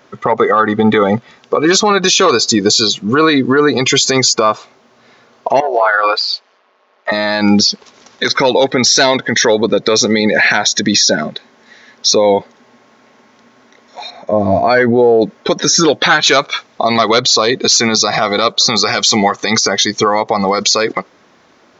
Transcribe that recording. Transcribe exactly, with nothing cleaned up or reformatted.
I've probably already been doing. But I just wanted to show this to you. This is really, really interesting stuff. All wireless. And it's called Open Sound Control, but that doesn't mean it has to be sound. So uh, I will put this little patch up on my website as soon as I have it up, as soon as I have some more things to actually throw up on the website.